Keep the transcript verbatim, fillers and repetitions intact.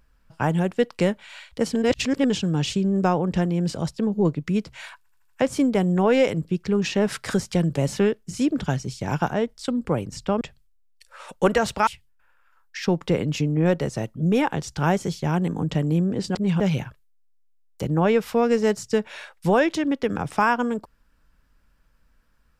Reinhold Wittke, dessen chemischen Maschinenbauunternehmens aus dem Ruhrgebiet, als ihn der neue Entwicklungschef Christian Wessel, siebenunddreißig Jahre alt, zum Brainstorm. Und das brach, schob der Ingenieur, der seit mehr als dreißig Jahren im Unternehmen ist, noch nicht hinterher. Der neue Vorgesetzte wollte mit dem erfahrenen